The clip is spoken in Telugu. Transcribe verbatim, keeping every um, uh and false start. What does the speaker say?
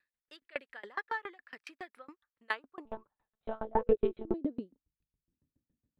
ఇక్కడి కళాకారుల ఖచ్చితత్వం, నైపుణ్యం చాలా విశేషమైనవి.